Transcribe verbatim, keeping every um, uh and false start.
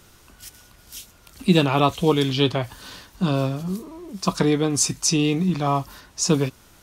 إذا على طول الجذع تقريبا ستين إلى سبعين